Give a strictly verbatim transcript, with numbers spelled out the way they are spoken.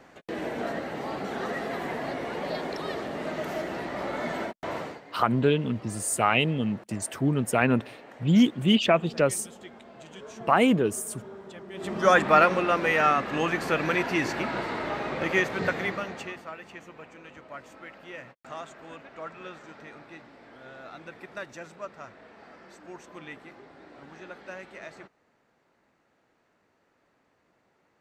Handeln und dieses Sein und dieses Tun und Sein und wie wie schaffe ich das beides zu championship जो आज बारामूला में या closing ceremony थी इसकी देखिए इसमें तकरीबन छह साढ़े छह सौ बच्चों ने जो पार्टिसिपेट किया है खास तौर टॉडलर्स जो थे उनके अंदर कितना जज्बा था स्पोर्ट्स को लेके मुझे लगता है कि ऐसे